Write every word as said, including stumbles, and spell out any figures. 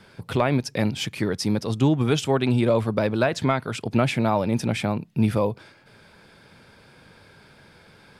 Climate and Security. Met als doel bewustwording hierover bij beleidsmakers op nationaal en internationaal niveau.